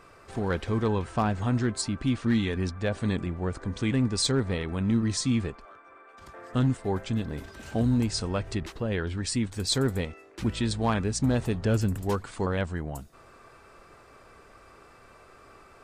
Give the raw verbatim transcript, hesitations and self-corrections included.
For a total of five hundred C P free, it is definitely worth completing the survey when you receive it. Unfortunately, only selected players received the survey, which is why this method doesn't work for everyone.